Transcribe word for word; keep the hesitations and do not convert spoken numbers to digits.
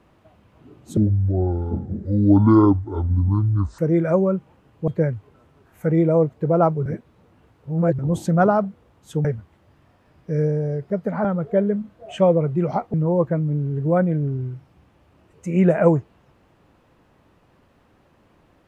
ثم هو لعب قبل مني في الفريق الاول والثاني. الفريق الاول كنت بلعب قدام وما نص ملعب ثم ايمن. آه كابتن حسن لما اتكلم مش هقدر اديله حقه ان هو كان من الاجوان الثقيله قوي.